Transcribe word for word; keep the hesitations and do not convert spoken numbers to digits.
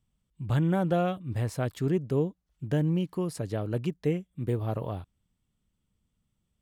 ᱵᱟᱱᱱᱟᱫᱟ ᱵᱷᱮᱥᱟ ᱪᱩᱨᱤᱛ ᱫᱚ ᱫᱟᱹᱱᱢᱤ ᱠᱚ ᱥᱟᱡᱟᱣ ᱞᱟᱹᱜᱤᱫ ᱛᱮ ᱵᱮᱣᱦᱟᱨᱚᱜᱼᱟ ᱾